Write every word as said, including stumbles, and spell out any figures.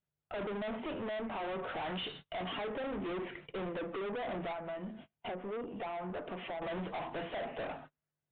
A domestic manpower crunch and heightened risk in the global environment have weighed down the performance of the sector.